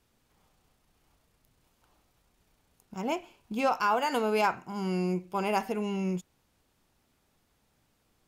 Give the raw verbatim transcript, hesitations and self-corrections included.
¿Vale? Yo ahora no me voy a mm, poner a hacer un